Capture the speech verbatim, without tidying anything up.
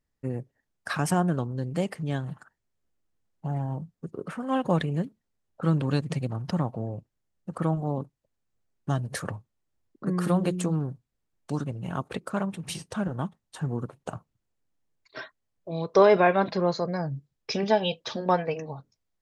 그 가사는 없는데 그냥 어 흥얼거리는 그런 노래도 되게 많더라고. 그런 거 많이 들어. 그- 그런 게 음, 좀 모르겠네. 아프리카랑 좀 비슷하려나? 잘 모르겠다. 어, 너의 말만 들어서는 굉장히 정반대인 것 같아.